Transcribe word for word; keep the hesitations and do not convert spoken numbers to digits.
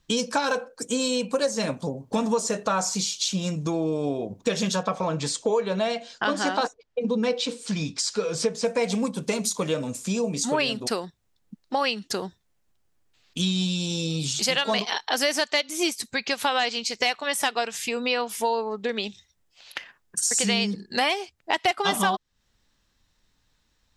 E, cara, e, por exemplo, quando você está assistindo, porque a gente já está falando de escolha, né? Quando você está Aham. assistindo Netflix, você, você perde muito tempo escolhendo um filme, escolhendo. Muito, muito. E, e Geralmente, quando. às vezes eu até desisto, porque eu falo, ah, gente, até começar agora o filme eu vou dormir. Porque daí, Sim. né? Até começar o. Aham.